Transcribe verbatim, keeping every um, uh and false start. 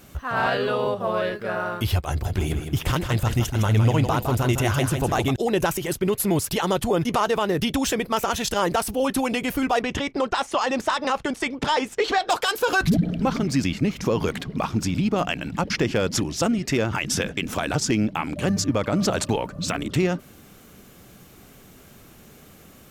Hallo, Holger. Ich habe ein Problem. Ich kann einfach nicht an meinem neuen Bad von Sanitär Heinze vorbeigehen, ohne dass ich es benutzen muss. Die Armaturen, die Badewanne, die Dusche mit Massagestrahlen, das wohltuende Gefühl beim Betreten und das zu einem sagenhaft günstigen Preis. Ich werde doch ganz verrückt. Machen Sie sich nicht verrückt. Machen Sie lieber einen Abstecher zu Sanitär Heinze in Freilassing am Grenzübergang Salzburg. Sanitär